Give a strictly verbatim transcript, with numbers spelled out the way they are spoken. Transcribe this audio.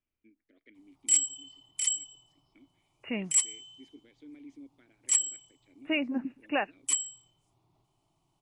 creo que en el mil quinientos, mil seiscientos, una cosa así, ¿no? Sí. Este, disculpe, soy malísimo para recordar fechas, ¿no? Sí, no, claro.